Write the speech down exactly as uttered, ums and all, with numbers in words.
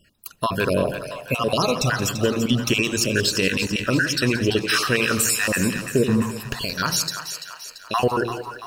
of it all. And a lot of times when we gain this understanding, the understanding will transcend from past our